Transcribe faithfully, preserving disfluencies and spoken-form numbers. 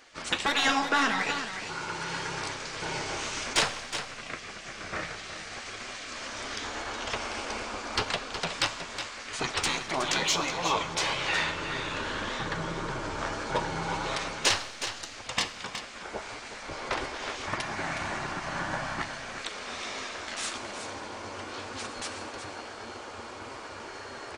It's a pretty old battery. It's like that door's actually locked.